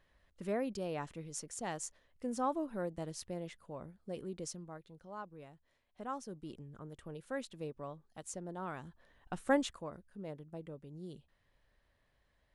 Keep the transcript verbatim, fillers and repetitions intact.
The very day after his success, Gonzalvo heard that a Spanish corps, lately disembarked in Calabria, had also beaten, on the twenty-first of April, at Seminara, a French corps commanded by d'Aubigny.